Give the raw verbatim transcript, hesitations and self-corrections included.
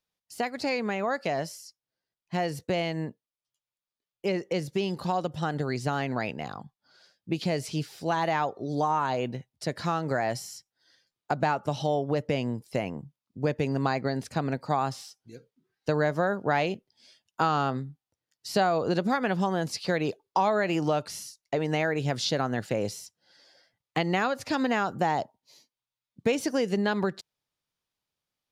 Secretary Mayorkas has been is, is being called upon to resign right now because he flat out lied to Congress about the whole whipping thing, whipping the migrants coming across yep. the river, right? Um, so the Department of Homeland Security already looks, I mean, they already have shit on their face. And now it's coming out that basically the number two